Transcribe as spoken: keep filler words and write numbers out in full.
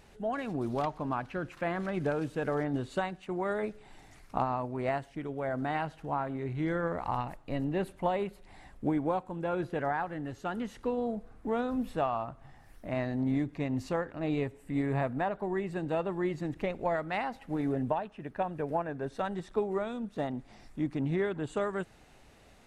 Morning, we welcome our church family, those that are in the sanctuary. Uh, we ask you to wear masks while you're here uh, in this place. We welcome those that are out in the Sunday school rooms, uh, and you can certainly, if you have medical reasons, other reasons, can't wear a mask, we invite you to come to one of the Sunday school rooms and you can hear the service.